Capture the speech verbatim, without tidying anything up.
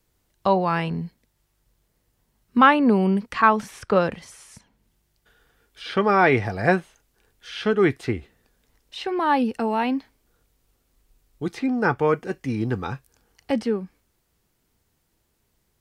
Owain. Mae nhw'n cael sgwrs. Shwmai, Heledd. Shwd wyt ti? Shwmai, Owain. Wyt ti'n nabod y dyn yma? Ydw.